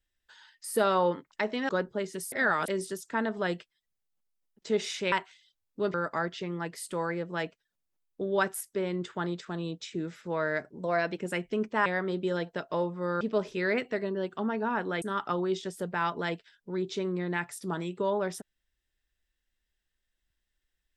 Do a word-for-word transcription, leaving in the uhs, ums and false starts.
So I think a good place to start is just kind of like to share with our arching like story of like what's been twenty twenty-two for Laura, because I think that there maybe like the over people hear it, they're gonna be like, oh my god, like it's not always just about like reaching your next money goal or something.